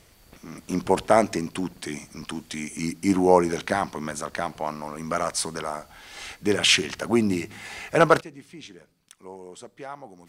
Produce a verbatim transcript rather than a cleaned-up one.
importante in tutti, in tutti i, i ruoli del campo, in mezzo al campo hanno l'imbarazzo della, della scelta, quindi è una partita difficile, lo sappiamo. Come